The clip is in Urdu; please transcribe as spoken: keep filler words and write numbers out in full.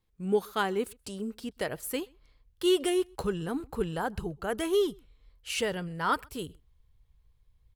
مخالف ٹیم کی طرف سے کی گئی کھلم کھلا دھوکہ دہی شرمناک تھی۔